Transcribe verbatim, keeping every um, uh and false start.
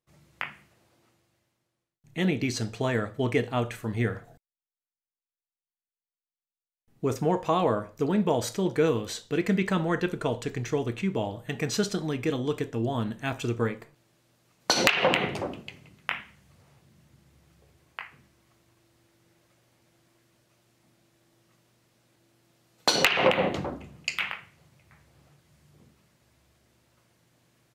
Any decent player will get out from here. With more power, the wing ball still goes, but it can become more difficult to control the cue ball and consistently get a look at the one after the break.